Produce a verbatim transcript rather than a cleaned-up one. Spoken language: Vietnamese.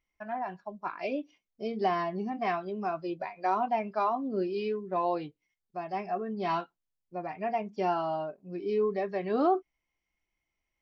Tao nói rằng không phải là như thế nào, nhưng mà vì bạn đó đang có người yêu rồi và đang ở bên Nhật, và bạn đó đang chờ người yêu để về nước.